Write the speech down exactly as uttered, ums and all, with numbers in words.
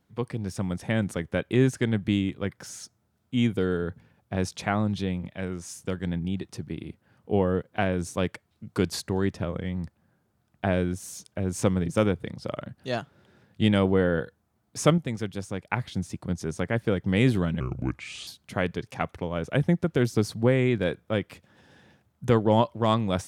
book into someone's hands, like that is going to be like either as challenging as they're going to need it to be, or as like good storytelling as as some of these other things are. Yeah. You know, where some things are just like action sequences. Like I feel like Maze Runner, which tried to capitalize. I think that there's this way that like the wrong, wrong less